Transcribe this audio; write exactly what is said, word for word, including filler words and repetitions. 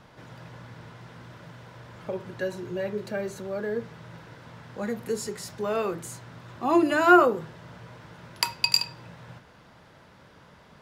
Hope it doesn't magnetize the water. What if this explodes? Oh no!